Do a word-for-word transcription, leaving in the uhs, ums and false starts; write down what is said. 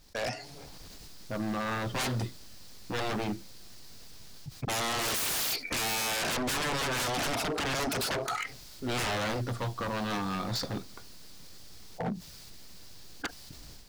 لما تودي يلا بينا. انا افكر ولا انت تفكر؟ لا انت فكر وانا اسألك.